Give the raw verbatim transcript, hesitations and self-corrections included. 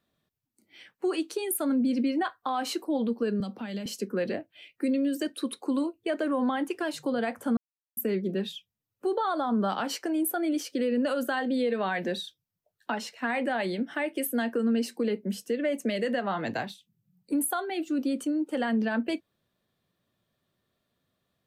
Bu iki insanın birbirine aşık olduklarını paylaştıkları, günümüzde tutkulu ya da romantik aşk olarak tanımlanan sevgidir. Bu bağlamda aşkın insan ilişkilerinde özel bir yeri vardır. Aşk her daim herkesin aklını meşgul etmiştir ve etmeye de devam eder. İnsan mevcudiyetini nitelendiren pek